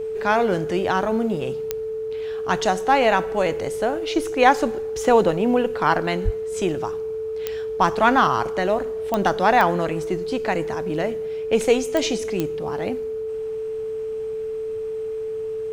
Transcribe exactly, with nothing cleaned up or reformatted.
Carol I a României. Aceasta era poetesă și scria sub pseudonimul Carmen Silva. Patroana artelor, fondatoarea unor instituții caritabile, eseistă și scriitoare,